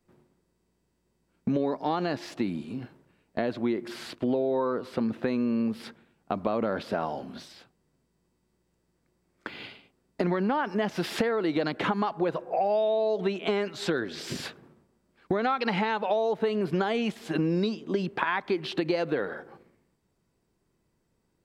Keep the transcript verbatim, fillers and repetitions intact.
more honesty as we explore some things about ourselves. And we're not necessarily going to come up with all the answers. We're not going to have all things nice and neatly packaged together.